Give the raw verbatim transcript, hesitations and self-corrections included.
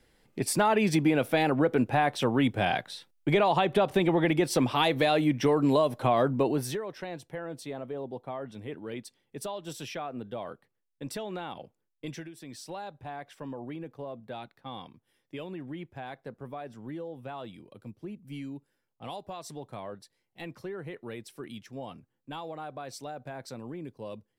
It's not easy being a fan of ripping packs or repacks. We get all hyped up thinking we're going to get some high-value Jordan Love card, but with zero transparency on available cards and hit rates, it's all just a shot in the dark. Until now, introducing Slab Packs from arena club dot com, the only repack that provides real value, a complete view on all possible cards, and clear hit rates for each one. Now when I buy Slab Packs on Arena Club,